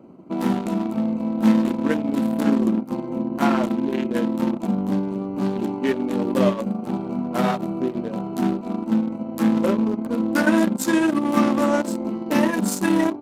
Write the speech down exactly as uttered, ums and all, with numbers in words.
Bring me through. I've seen it. You give me love. I've seen it. But the two of us dancing.